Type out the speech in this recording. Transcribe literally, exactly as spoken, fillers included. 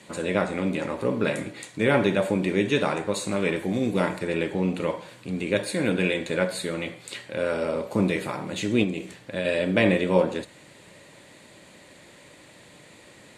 dei casi non diano problemi, derivanti da fonti vegetali possono avere comunque anche delle controindicazioni o delle interazioni eh, con dei farmaci, quindi eh, è bene rivolgersi